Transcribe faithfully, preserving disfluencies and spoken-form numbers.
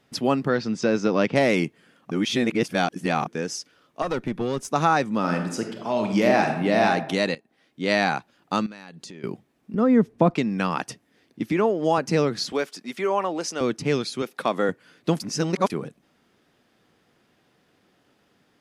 One person says that, like, hey, we shouldn't get about this. Other people, it's the hive mind. It's like, oh, yeah, yeah, I get it. Yeah, I'm mad too. No, you're fucking not. If you don't want Taylor Swift, if you don't want to listen to a Taylor Swift cover, don't listen to it.